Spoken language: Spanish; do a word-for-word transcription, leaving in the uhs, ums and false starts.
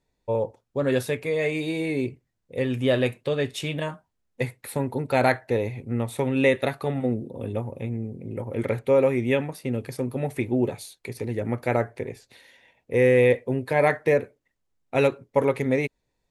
O, bueno, yo sé que ahí el dialecto de China es, son con caracteres, no son letras como en los, en los- el resto de los idiomas, sino que son como figuras, que se les llama caracteres. Eh, un carácter, a lo- por lo que me dijo.